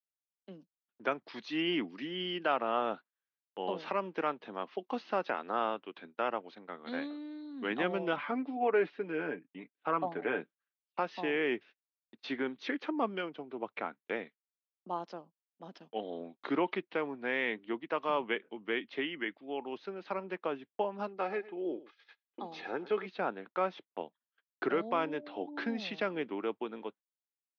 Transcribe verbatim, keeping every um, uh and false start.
응. 난 굳이 우리나라 어, 어. 사람들한테만 포커스하지 않아도 된다라고 생각을 해. 음. 왜냐면은 어. 한국어를 쓰는 이 어. 사람들은 어. 사실 지금 칠천만 명 정도밖에 안 돼. 맞아. 맞아. 어, 그렇기 때문에 여기다가 응. 외, 외, 제이 외국어로 쓰는 사람들까지 포함한다 해도 좀 어. 제한적이지 않을까 싶어. 그럴 바에는 더 큰 오. 시장을 노려보는 것